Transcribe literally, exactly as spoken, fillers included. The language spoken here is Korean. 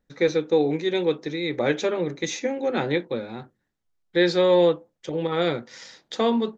계속해서 또 옮기는 것들이 말처럼 그렇게 쉬운 건 아닐 거야. 그래서 정말 처음부터